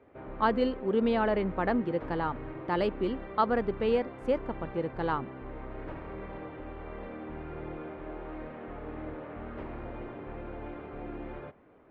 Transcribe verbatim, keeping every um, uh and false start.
அதில் உரிமையாளரின் படம் இருக்கலாம், தலைப்பில் அவரது பெயர் சேர்க்கப்பட்டிருக்கலாம்.